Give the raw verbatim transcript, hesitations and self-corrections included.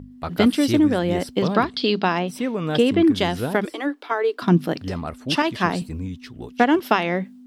Adventures in Aurelia is brought to you by Gabe and Jeff from Inner Party Conflict, Chai Kai, Bread on Fire,